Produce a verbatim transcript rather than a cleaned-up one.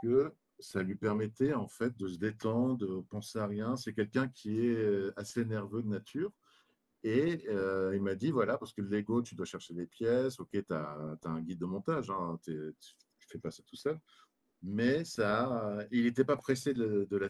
que ça lui permettait en fait de se détendre, de penser à rien. C'est quelqu'un qui est assez nerveux de nature. Et euh, il m'a dit, voilà, parce que le Lego, tu dois chercher des pièces, ok, tu as un guide de montage, hein, tu ne fais pas ça tout seul. Mais ça, il n'était pas pressé de, de, la,